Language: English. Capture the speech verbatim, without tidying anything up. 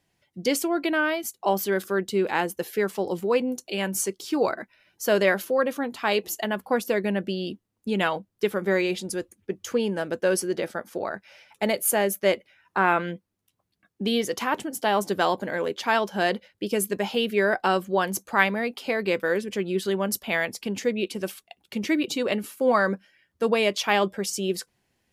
Disorganized, also referred to as the fearful avoidant, and secure. So there are four different types, and of course there are going to be, you know, different variations with between them, but those are the different four. And it says that um, these attachment styles develop in early childhood because the behavior of one's primary caregivers, which are usually one's parents, contribute to the contribute to and form the way a child perceives